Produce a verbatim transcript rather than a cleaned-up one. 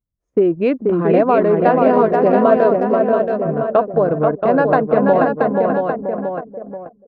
सेगीत भाडे वाडयता हे हॉस्टेल मालक परवडचें ना तांचें मोल